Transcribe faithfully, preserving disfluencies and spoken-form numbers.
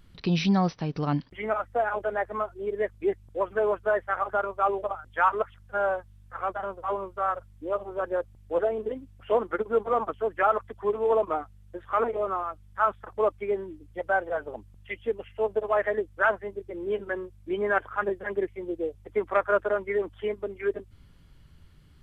өткен жиналыста айтылған. Жиналыста аудан әкімі Мейірбек бес осындай осындай сақалдарыңызды алуға жарлық шықты, сақалдарыңызды алыңыздар, не қылыңыздар деп. Одан кейін соны білуге бола ма, сол жарлықты көруге бола ма? Біз қалай оны таныстық болады деген бәрі жаздығым. Сөйтсе бұл стол тұрып айқайлайды, заң сендерген менмін, менен артық қандай заң керек сендерге. Ертең прокуратураның жібердім, кембін жібердім.